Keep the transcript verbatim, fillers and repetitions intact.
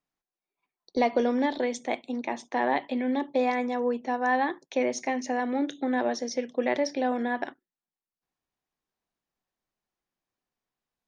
La columna resta encastada en una peanya vuitavada que descansa damunt una base circular esglaonada.